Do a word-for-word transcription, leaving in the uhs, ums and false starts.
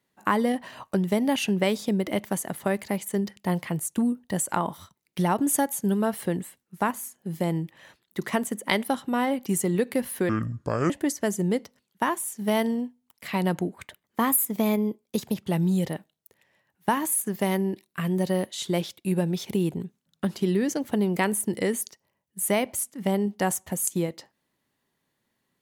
alle und wenn da schon welche mit etwas erfolgreich sind, dann kannst du das auch. Glaubenssatz Nummer fünf. Was, wenn? Du kannst jetzt einfach mal diese Lücke füllen. Beispielsweise mit, was, wenn keiner bucht? Was, wenn ich mich blamiere? Was, wenn andere schlecht über mich reden? Und die Lösung von dem Ganzen ist, selbst wenn das passiert,